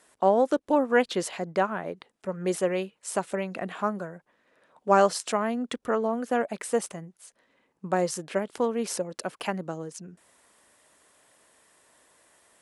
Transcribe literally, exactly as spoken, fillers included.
All the poor wretches had died from misery, suffering, and hunger, whilst trying to prolong their existence by the dreadful resort of cannibalism.